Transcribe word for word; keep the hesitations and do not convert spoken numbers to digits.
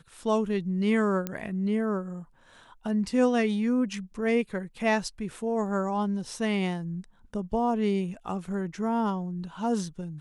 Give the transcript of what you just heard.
floated nearer and nearer, until a huge breaker cast before her on the sand the body of her drowned husband.